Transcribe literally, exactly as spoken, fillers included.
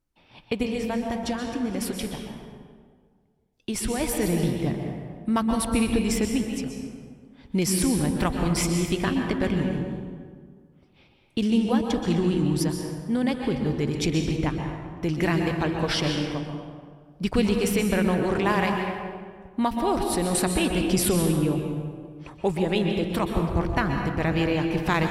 e degli svantaggiati nelle società. Il suo essere leader, ma con spirito di servizio. Nessuno è troppo insignificante per lui. Il linguaggio che lui usa non è quello delle celebrità, del grande palcoscenico, di quelli che sembrano urlare «Ma forse non sapete chi sono io?» Ovviamente è troppo importante per avere a che fare